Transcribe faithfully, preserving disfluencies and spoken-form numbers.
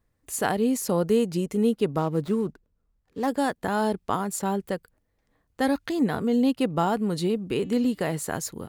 سارے سودے جیتنے کے باوجود لگاتار پانچ سال تک ترقی نہ ملنے کے بعد مجھے بے دلی کا احساس ہوا۔